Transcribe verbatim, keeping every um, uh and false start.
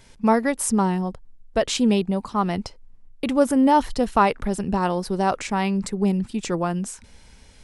Margaret smiled, but she made no comment. It was enough to fight present battles without trying to win future ones.